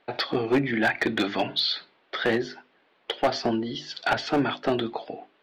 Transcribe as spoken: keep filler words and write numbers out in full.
quatre rue du Lac de Vence, treize, trois cent dix à Saint-Martin-de-Crau